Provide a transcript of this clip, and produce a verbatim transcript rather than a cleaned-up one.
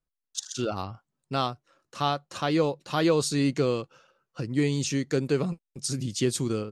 是啊，那他他又他又是一个很愿意去跟对方肢体接触的